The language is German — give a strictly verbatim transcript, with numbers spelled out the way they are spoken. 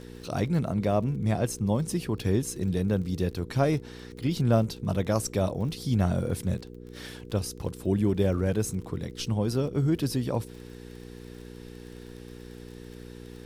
Nach eigenen Angaben mehr als neunzig Hotels in Ländern wie der Türkei, Griechenland, Madagaskar und China eröffnet. Das Portfolio der Radisson Collection Häuser erhöhte sich auf